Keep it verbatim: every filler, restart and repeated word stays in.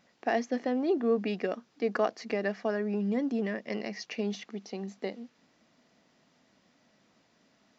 but as the family grew bigger they got together for the reunion dinner and exchanged greetings then